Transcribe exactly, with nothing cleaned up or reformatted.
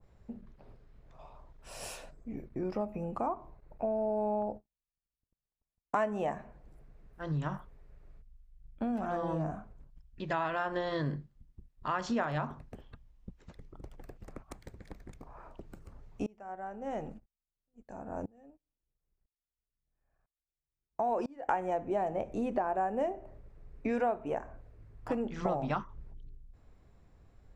유, 유럽인가? 어, 아니야. 아니야? 응, 그럼 아니야. 이 나라는 아시아야? 이 나라는, 이 나라는, 어, 이, 아니야, 미안해. 이 나라는 유럽이야. 아, 근, 어, 유럽이야?